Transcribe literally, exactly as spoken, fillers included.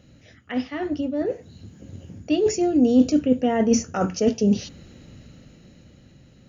I have given things you need to prepare this object in here.